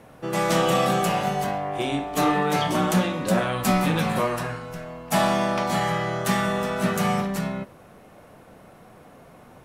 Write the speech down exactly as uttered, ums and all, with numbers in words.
He blew his mind down in a car.